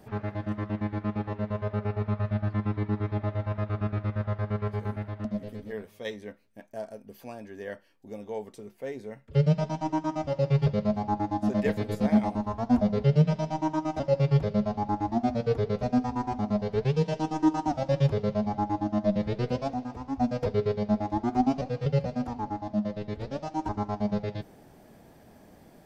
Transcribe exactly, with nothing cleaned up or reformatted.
You can hear the phaser, uh, the flanger there. We're going to go over to the phaser. It's a different sound.